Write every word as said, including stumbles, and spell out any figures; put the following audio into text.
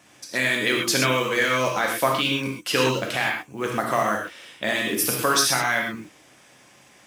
And it to no avail. I fucking killed a cat with my car. And it's the first time